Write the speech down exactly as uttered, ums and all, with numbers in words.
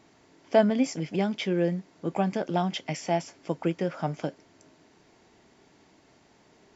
families with young children were granted lounge access for greater comfort